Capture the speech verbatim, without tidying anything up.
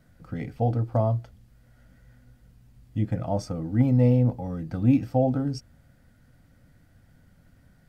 create folder prompt. You can also rename or delete folders.